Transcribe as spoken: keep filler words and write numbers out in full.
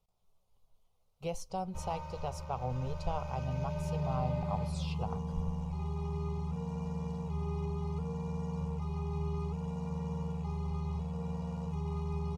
Gestern zeigte das Barometer einen maximalen Ausschlag.